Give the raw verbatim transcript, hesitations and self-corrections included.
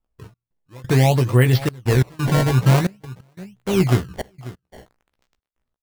What do all the greatest innovations have in common? Agents.